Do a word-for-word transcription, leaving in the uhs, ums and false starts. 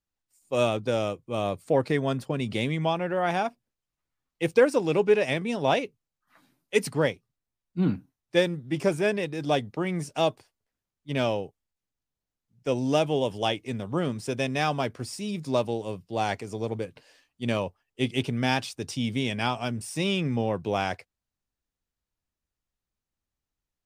uh, the uh, four K one twenty gaming monitor I have, if there's a little bit of ambient light, it's great. Mm. Then because then it, it like brings up, you know, the level of light in the room. So then now my perceived level of black is a little bit, you know, it, it can match the T V, and now I'm seeing more black.